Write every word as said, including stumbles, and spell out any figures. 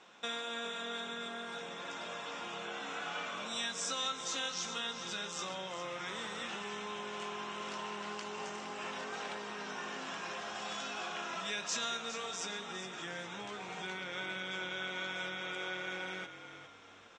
یه سال چشم انتظاری یه چند روز دیگه مونده